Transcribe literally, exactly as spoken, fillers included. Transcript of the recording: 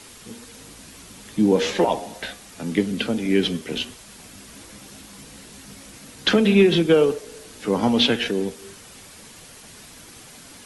You were flogged and given twenty years in prison. twenty years ago, if you were homosexual,